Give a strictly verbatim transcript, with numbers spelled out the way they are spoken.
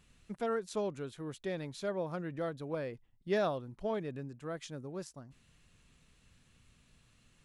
Confederate soldiers who were standing several hundred yards away yelled and pointed in the direction of the whistling.